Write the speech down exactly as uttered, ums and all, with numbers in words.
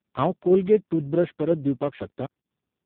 हांव Colgate toothbrush परत दिवपाक शकता?